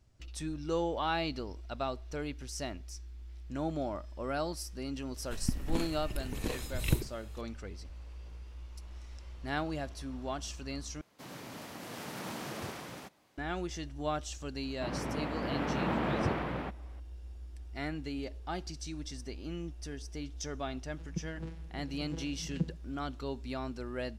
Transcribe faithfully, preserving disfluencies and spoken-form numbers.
to low idle, about thirty percent. No more, or else the engine will start spooling up and the aircraft will start going crazy. Now we have to watch for the instrument. Now we should watch for the uh, stable N G horizon and the I T T, which is the interstate turbine temperature, and the N G should not go beyond the red